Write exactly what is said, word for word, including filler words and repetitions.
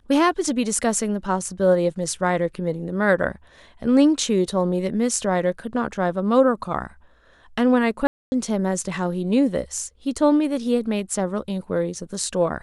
We happened to be discussing the possibility of Miss Ryder committing the murder, and Ling Chu told me that Miss Ryder could not drive a motor car. And when I questioned him as to how he knew this, he told me that he had made several inquiries at the store.